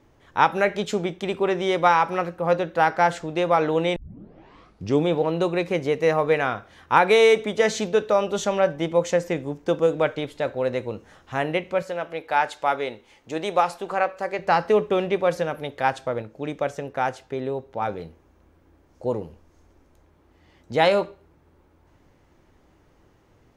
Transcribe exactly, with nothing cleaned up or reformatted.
আপনার কিছু বিক্রি করে দিয়ে বা আপনার হয়তো টাকা সুদে বা লোনে জমি বন্ধক রেখে যেতে হবে না। আগে এই পিচাসিদ্ধ তন্ত্র সম্রাট দীপক শাস্ত্রীর গুপ্ত প্রয়োগ বা টিপসটা করে দেখুন, হান্ড্রেড পার্সেন্ট আপনি কাজ পাবেন। যদি বাস্তু খারাপ থাকে তাতেও টোয়েন্টি পার্সেন্ট আপনি কাজ পাবেন, কুড়ি পার্সেন্ট কাজ পেলেও পাবেন, করুন। যাই হোক,